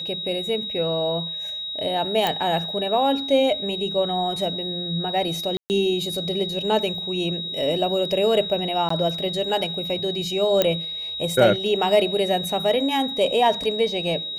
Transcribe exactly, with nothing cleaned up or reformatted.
Che per esempio eh, a me a- alcune volte mi dicono, cioè mm, magari sto lì, ci sono delle giornate in cui eh, lavoro tre ore e poi me ne vado, altre giornate in cui fai dodici ore e stai Certo. lì magari pure senza fare niente, e altre invece che